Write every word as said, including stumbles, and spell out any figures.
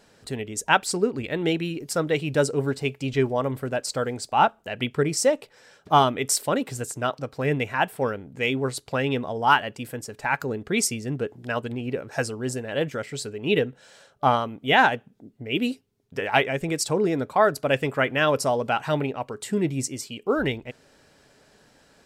opportunities. Absolutely. And maybe someday he does overtake D J Wonnum for that starting spot. That'd be pretty sick. Um, it's funny because that's not the plan they had for him. They were playing him a lot at defensive tackle in preseason, but now the need has arisen at edge rusher, so they need him. Um, yeah, maybe. I, I think it's totally in the cards, but I think right now it's all about how many opportunities is he earning.